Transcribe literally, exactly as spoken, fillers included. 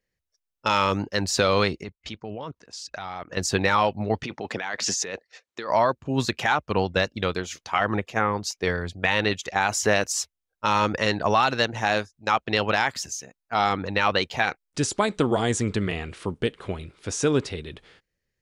Um, and so it, it, people want this. Um, and so now more people can access it. There are pools of capital that, you know, there's retirement accounts, there's managed assets, um, and a lot of them have not been able to access it. Um, and now they can. Despite the rising demand for Bitcoin facilitated